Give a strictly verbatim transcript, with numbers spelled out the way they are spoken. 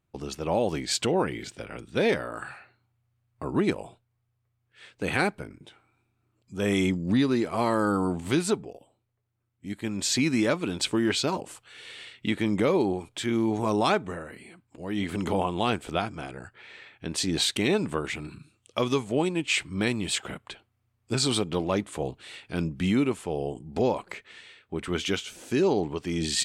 is that all these stories that are there are real. They happened. They really are visible. You can see the evidence for yourself. You can go to a library, or you can go online for that matter, and see a scanned version of the Voynich manuscript. This was a delightful and beautiful book, which was just filled with these